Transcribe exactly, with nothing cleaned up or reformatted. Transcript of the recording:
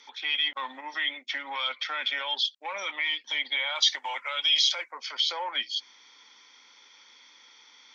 relocating or moving to uh, Trent Hills, one of the main things they ask about are these type of facilities.